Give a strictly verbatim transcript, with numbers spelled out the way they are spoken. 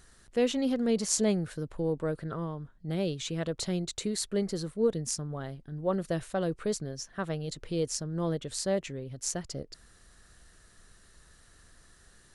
Virginie had made a sling for the poor broken arm. Nay, she had obtained two splinters of wood in some way, and one of their fellow prisoners, having, it appeared, some knowledge of surgery, had set it.